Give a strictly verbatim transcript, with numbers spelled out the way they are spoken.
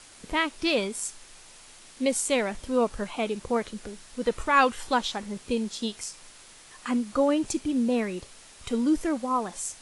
The fact is—" Miss Sarah threw up her head importantly, with a proud flush on her thin cheeks, "I'm going to be married to Luther Wallace.